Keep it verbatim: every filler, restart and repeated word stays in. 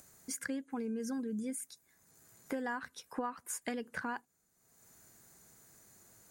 Illustré pour les maisons de disques Telarc, Quartz, Elektra.